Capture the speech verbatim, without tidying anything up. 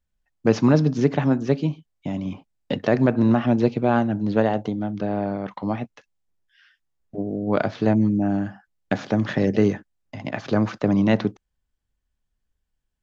بس بمناسبة ذكر أحمد زكي، يعني أنت أجمد من أحمد زكي بقى. أنا بالنسبة لي عادل إمام ده رقم واحد. وأفلام أفلام خيالية، يعني أفلامه في الثمانينات